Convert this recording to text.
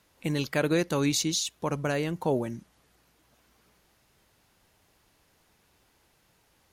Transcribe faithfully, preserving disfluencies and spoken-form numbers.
En el cargo de Taoiseach por Brian Cowen.